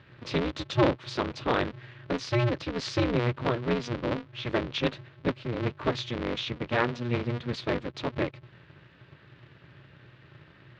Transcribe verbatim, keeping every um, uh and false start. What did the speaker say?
continued to talk for some time, and seeing that he was seemingly quite reasonable, she ventured, looking at me questioningly as she began to lead him to his favourite topic.